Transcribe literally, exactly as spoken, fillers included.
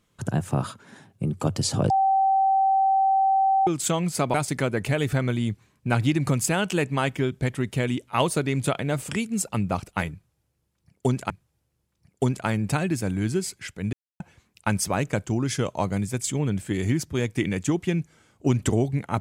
einfach in Gottes Häuser. Songs, aber Klassiker der Kelly Family. Nach jedem Konzert lädt Michael Patrick Kelly außerdem zu einer Friedensandacht ein. Und, und einen Teil des Erlöses spendet er an zwei katholische Organisationen für Hilfsprojekte in Äthiopien und Drogenabhängigkeit.